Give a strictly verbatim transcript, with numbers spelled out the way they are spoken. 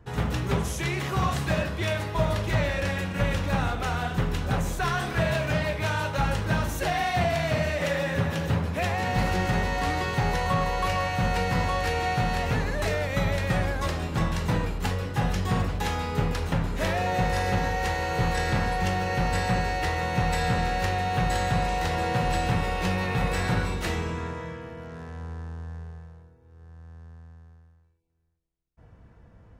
Los hijos del tiempo quieren reclamar la sangre regada al placer.